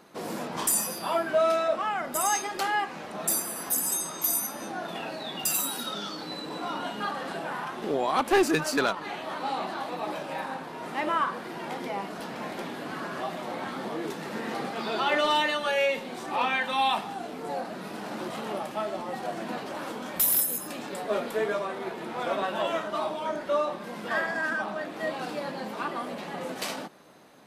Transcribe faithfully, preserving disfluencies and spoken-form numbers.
二十刀，二十刀，现在。哇，太神奇了！来嘛，小姐。二十多啊，两位，二十多。嗯，这边吧，你这边二十刀，二十刀。啊，我的天呐，啥能力？